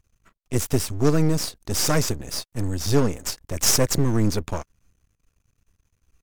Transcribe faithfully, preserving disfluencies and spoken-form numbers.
It's this willingness, decisiveness, and resilience that sets Marines apart.